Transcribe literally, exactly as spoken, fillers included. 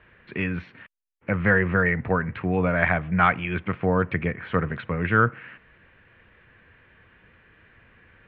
is a very, very important tool that I have not used before to get sort of exposure.